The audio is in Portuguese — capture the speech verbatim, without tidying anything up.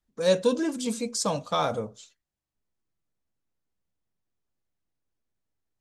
É todo livro de ficção, cara.